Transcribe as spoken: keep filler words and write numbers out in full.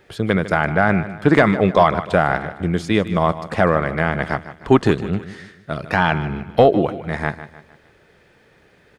ซึ่งเป็นอาจารย์ด้านพฤติกรรมองค์กรครับจาก University of North Carolina นะครับพูดถึงการโอ้อวดนะฮะ